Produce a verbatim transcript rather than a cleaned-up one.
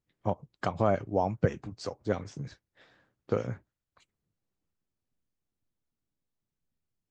哦，赶快往北部走这样子。对，